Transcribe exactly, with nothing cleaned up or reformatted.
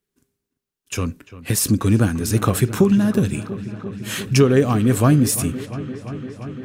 چون حس میکنی به اندازه کافی پول نداری. جلوی آینه وای میستی.